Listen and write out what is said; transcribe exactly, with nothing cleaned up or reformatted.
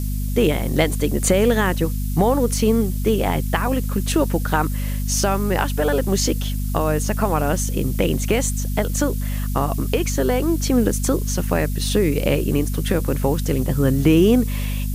Det er en landsdækkende taleradio. Morgenrutinen, det er et dagligt kulturprogram, som også spiller lidt musik. Og så kommer der også en dagens gæst, altid. Og om ikke så længe, ti minutters tid, så får jeg besøg af en instruktør på en forestilling, der hedder Lægen.